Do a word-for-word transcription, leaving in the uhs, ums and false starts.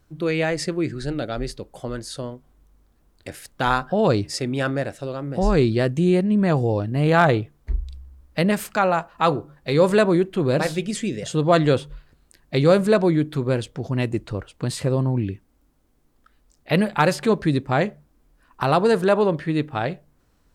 το έι άι σε βοηθούσε να κάνεις το comment song εφτά Όχι. σε μία μέρα, θα το κάνεις? Όχι, γιατί δεν είμαι εγώ, είναι έι άι. Είναι εύκολα. Άκου, εγώ βλέπω YouTubers. Μα δική σου ιδέα. Σου το πω αλλιώς. Εγώ βλέπω YouTubers που έχουν editors, που είναι σχεδόν όλοι. Αρέσει και ο PewDiePie, αλλά όποτε βλέπω τον PewDiePie,